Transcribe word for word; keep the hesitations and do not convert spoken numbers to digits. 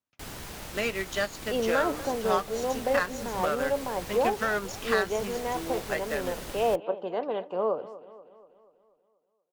Later, Jessica y Jones más talks to Cassie's mother and confirms Cassie's dual identity. Que él, porque ella es menor que vos.